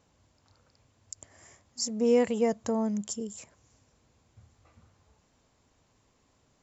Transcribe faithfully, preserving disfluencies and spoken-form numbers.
сбер я тонкий